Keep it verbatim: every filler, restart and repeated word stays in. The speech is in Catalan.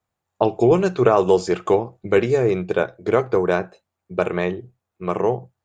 El color natural del zircó varia entre groc daurat, vermell, marró.